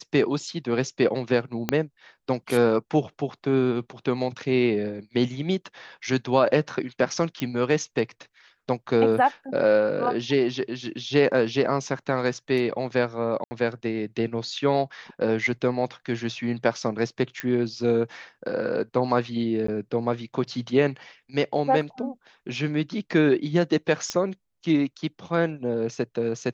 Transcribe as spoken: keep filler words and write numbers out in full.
respect aussi, de respect envers nous-mêmes. Donc, euh, pour, pour te, pour te montrer euh, mes limites, je dois être une personne qui me respecte. Donc, euh, Exactement. euh, j'ai, j'ai, j'ai, euh, j'ai un certain respect envers, euh, envers des, des notions. Euh, je te montre que je suis une personne respectueuse euh, euh, dans ma vie, euh, dans ma vie quotidienne. Mais en même temps, Exactement. je me dis qu'il y a des personnes qui, qui prennent euh, cette, euh, cette